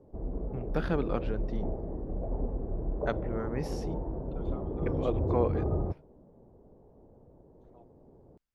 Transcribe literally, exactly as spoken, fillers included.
منتخب الأرجنتين قبل ما ميسي يبقى القائد